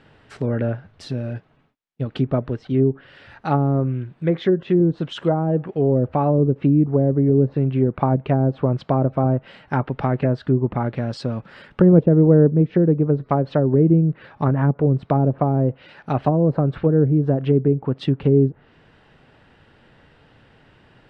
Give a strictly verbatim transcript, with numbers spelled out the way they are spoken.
Florida to, you know, keep up with you. Um, make sure to subscribe or follow the feed wherever you're listening to your podcasts. We're on Spotify, Apple Podcasts, Google Podcasts, so pretty much everywhere. Make sure to give us a five-star rating on Apple and Spotify. Uh, follow us on Twitter. He's at J Bink with two Ks.